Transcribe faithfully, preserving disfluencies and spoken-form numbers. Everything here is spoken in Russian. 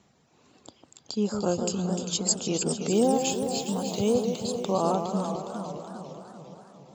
тихоокеанский рубеж смотреть бесплатно